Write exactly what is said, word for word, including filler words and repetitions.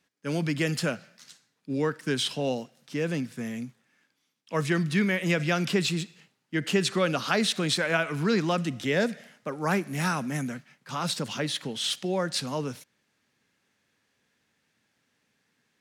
Then we'll begin to work this whole giving thing. Or if you're do you have young kids, you, your kids grow into high school, and you say, I really love to give, but right now, man, the cost of high school sports and all the